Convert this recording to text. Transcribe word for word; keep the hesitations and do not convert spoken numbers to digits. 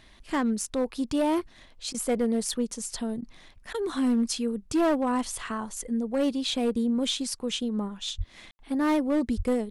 "Come, Storky dear," she said in her sweetest tone, "come home to your dear wife's house in the wady shady mushy squishy marsh, and I will be good.